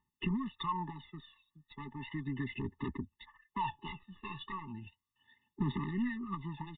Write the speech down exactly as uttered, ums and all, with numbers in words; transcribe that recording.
Ich wusste kaum, dass es zwei verschiedene Geschlechter gibt. Ja, das ist erstaunlich. Das eine, also das heißt